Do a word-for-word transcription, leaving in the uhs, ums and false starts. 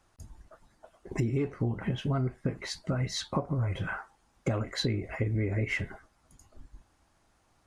The airport has one fixed base operator, Galaxy Aviation.